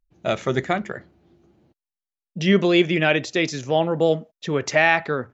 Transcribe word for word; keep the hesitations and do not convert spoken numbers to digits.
uh, for the country. Do you believe the United States is vulnerable to attack, or